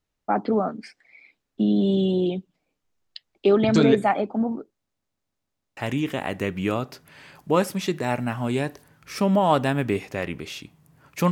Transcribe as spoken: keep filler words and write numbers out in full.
quatro anos. E eu lembro é como طریق ادبیات باعث میشه در نهایت شما آدم بهتری بشی. چون